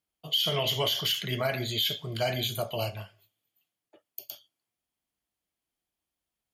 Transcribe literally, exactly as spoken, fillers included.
Són els boscos primaris i secundaris de plana.